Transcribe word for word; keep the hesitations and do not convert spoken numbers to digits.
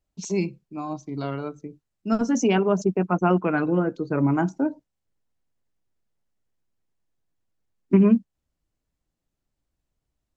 Sí, no, sí, la verdad sí. No sé si algo así te ha pasado con alguno de tus hermanastros. Ujú.